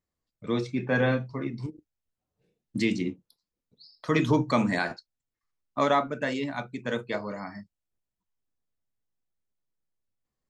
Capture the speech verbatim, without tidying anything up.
रोज की तरह थोड़ी धूप। जी जी, थोड़ी धूप कम है आज। और आप बताइए, आपकी तरफ क्या हो रहा है?